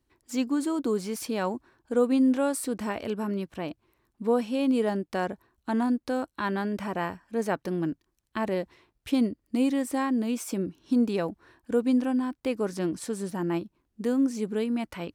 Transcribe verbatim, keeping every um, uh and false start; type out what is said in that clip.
जिगुजौ द'जिसेआव रवीन्द्र सुधा एलबामनिफ्राय 'ब'हे निरन्तर अनन्त आनन्द धारा' रोजाबदोंमोन आरो फिन नैरोजा नैसिम हिन्दीआव रवीन्द्रनाथ टेगरजों सुजुजानाय दों जिब्रै मेथाइ।